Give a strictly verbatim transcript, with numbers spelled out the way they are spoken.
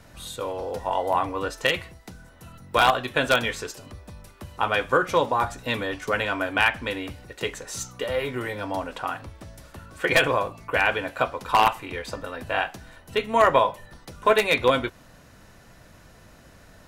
So how long will this take? Well, it depends on your system. On my VirtualBox image running on my Mac Mini, it takes a staggering amount of time. Forget about grabbing a cup of coffee or something like that. Think more about putting it going